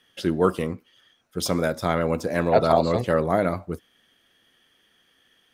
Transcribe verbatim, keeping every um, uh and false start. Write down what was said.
actually working for some of that time. I went to Emerald Isle, awesome. North Carolina with